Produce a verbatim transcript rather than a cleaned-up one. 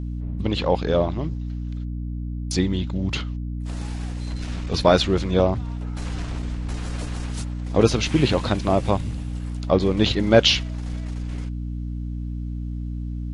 bin ich auch eher, ne? Semi-gut. Das weiß Riven ja. Aber deshalb spiele ich auch keinen Sniper. Also nicht im Match.